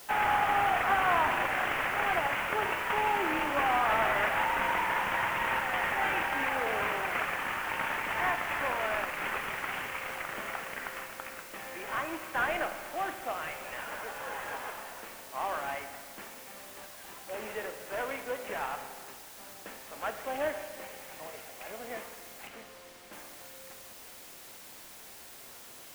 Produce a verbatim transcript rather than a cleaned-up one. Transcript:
Einstein of porcine. All right. Well, you did a very good job. The mudslinger, oh, right over here.